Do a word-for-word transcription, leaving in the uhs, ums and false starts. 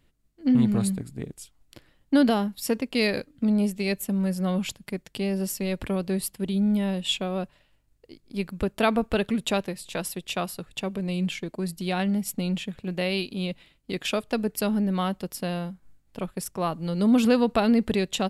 Mm-hmm. Мені просто так здається. Ну так, да, все-таки, мені здається, ми знову ж таки таке за своєю природою створіння, що якби треба переключатись час від часу, хоча б на іншу якусь діяльність, на інших людей. І якщо в тебе цього нема, то це трохи складно. Ну, можливо, певний період часу